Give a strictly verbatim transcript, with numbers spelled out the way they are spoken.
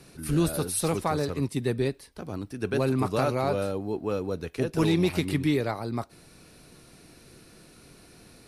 فلوس تتصرف على الانتدابات طبعا انتدابات والمقرات ودكاتره وبوليميك كبيرة على المق